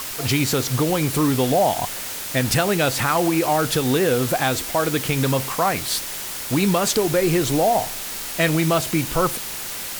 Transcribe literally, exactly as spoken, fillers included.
Jesus going through the law and telling us how we are to live as part of the kingdom of Christ. We must obey his law, and we must be perfect.